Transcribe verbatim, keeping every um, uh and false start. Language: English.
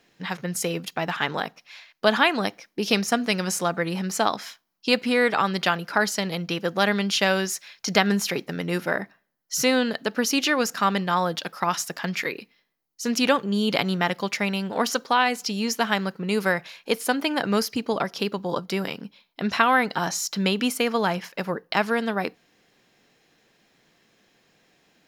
have been saved by the Heimlich. But Heimlich became something of a celebrity himself. He appeared on the Johnny Carson and David Letterman shows to demonstrate the maneuver. Soon, the procedure was common knowledge across the country. Since you don't need any medical training or supplies to use the Heimlich maneuver, it's something that most people are capable of doing, empowering us to maybe save a life if we're ever in the right